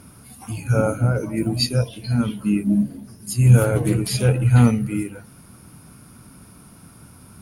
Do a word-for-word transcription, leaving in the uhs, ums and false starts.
Ihaha birushya ihambira. Iby'ihaha birushya ihambira.